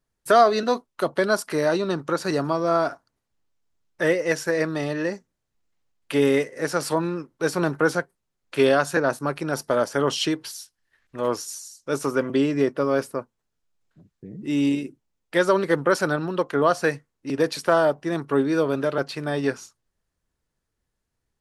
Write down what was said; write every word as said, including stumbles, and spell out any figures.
Estaba viendo que apenas que hay una empresa llamada E S M L, que esas son, es una empresa que hace las máquinas para hacer los chips, los, estos de Nvidia y todo esto. ¿Sí? Y que es la única empresa en el mundo que lo hace. Y de hecho está, tienen prohibido vender a China a ellos.